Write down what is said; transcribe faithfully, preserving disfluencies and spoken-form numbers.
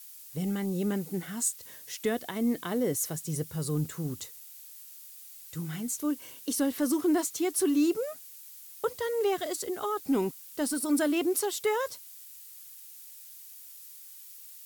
Wenn man jemanden hasst, stört einen alles, was diese Person tut. Du meinst wohl, ich soll versuchen, das Tier zu lieben? Und dann wäre es in Ordnung, dass es unser Leben zerstört?